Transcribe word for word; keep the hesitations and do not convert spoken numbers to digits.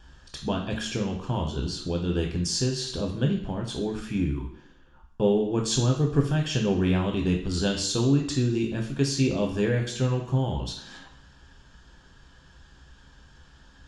by external causes, whether they consist of many parts or few, or whatsoever perfection or reality they possess solely to the efficacy of their external cause.